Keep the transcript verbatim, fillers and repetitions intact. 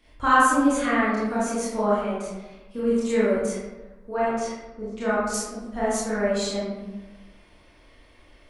Passing his hand across his forehead, he withdrew it, wet with drops of perspiration.